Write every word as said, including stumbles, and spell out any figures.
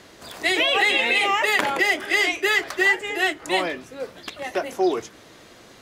Ryan, step forward.